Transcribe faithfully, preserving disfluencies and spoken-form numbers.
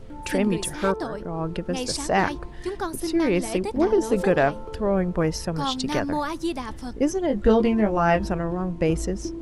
Train me to her, or I'll give us the sack. Seriously, what is the good of throwing boys so much together? Isn't it building their lives on a wrong basis?